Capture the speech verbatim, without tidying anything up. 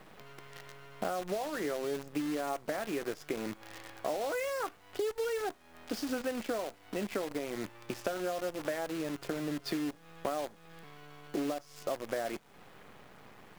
Uh, Wario is the uh, baddie of this game. Oh yeah! Can you believe it? This is his intro, intro game. He started out as a baddie and turned into, well, less of a baddie.